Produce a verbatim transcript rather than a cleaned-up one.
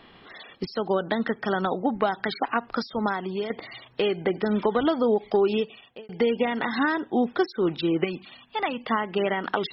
isagoo dhanka kalena ugu baaqay shacabka Soomaaliyeed ee degan gobolada waqooyi ee deegaan ahaan uu ka soo jeeday inay taageeraan